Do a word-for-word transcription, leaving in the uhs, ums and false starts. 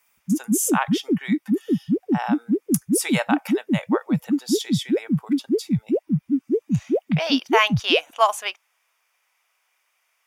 Action Group. Um, so yeah, that kind of network with industry is really important to me. Great, thank you. Lots of